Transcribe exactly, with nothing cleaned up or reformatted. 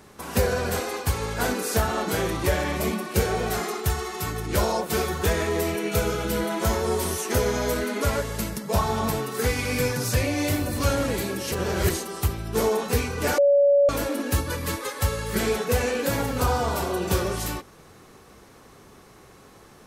En samen jenken, ja verdelen ons geluk, want we zijn vriendjes door die koude, we delen alles.